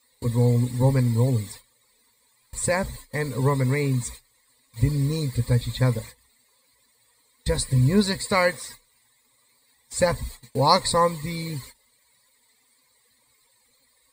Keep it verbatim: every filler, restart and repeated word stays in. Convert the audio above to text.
with Roman Rollins. Seth and Roman Reigns didn't need to touch each other. Just the music starts. Seth walks on the